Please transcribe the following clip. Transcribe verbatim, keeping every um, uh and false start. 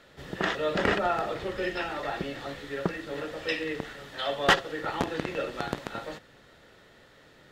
र त्यसमा छोटकरीमा अब हामी अन्तिमतिर पनि छौँ र तपाईँले अब तपाईँको आउँदो दिनहरूमा